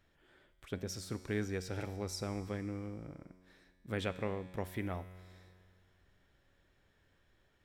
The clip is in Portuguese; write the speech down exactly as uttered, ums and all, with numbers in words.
Portanto, essa surpresa e essa revelação vem, no, vem já para o, para o final.